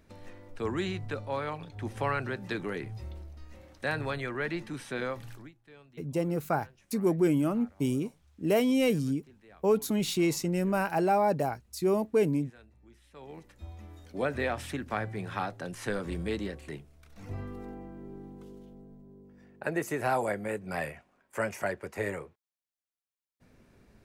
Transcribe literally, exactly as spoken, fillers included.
To reheat the oil to four hundred degrees. Then when you're ready to serve, return the Jennifer, tí gbogbo èèyàn ń pè é. Lẹ́yìn èyí, ó tún ṣe sinimá aláwàdà tí ó ń pè ní with salt while they are still piping hot and serve immediately. And this is how I made my French fried potato.